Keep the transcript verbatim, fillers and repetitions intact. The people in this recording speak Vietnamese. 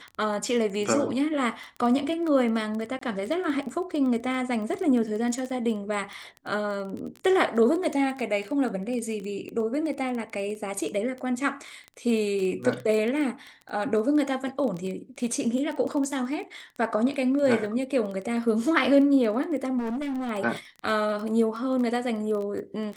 Ờ, chị lấy ví dụ Vâng. nhé là có những cái người mà người ta cảm thấy rất là hạnh phúc khi người ta dành rất là nhiều thời gian cho gia đình và ờ, tức là đối với người ta cái đấy không là vấn đề gì vì đối với người ta là cái giá trị đấy là quan trọng thì thực Vâng. tế là ờ, đối với người ta vẫn ổn thì thì chị nghĩ là cũng không sao hết và có những cái người Vâng. giống như kiểu người ta hướng ngoại hơn nhiều á người ta muốn ra ngoài Vâng. ờ, nhiều hơn người ta dành nhiều ừ,